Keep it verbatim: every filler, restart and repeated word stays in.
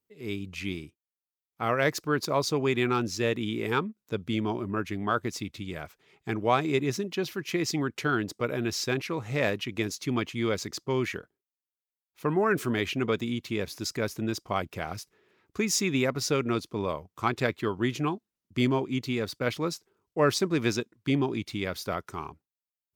A G. Our experts also weighed in on Z E M, the B M O Emerging Markets E T F, and why it isn't just for chasing returns, but an essential hedge against too much U S exposure. For more information about the E T Fs discussed in this podcast, please see the episode notes below, contact your regional B M O E T F specialist, or simply visit B M O E T Fs dot com.